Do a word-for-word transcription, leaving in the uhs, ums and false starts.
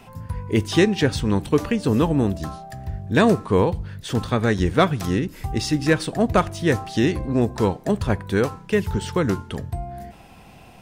Étienne gère son entreprise en Normandie. Là encore, son travail est varié et s'exerce en partie à pied ou encore en tracteur, quel que soit le temps.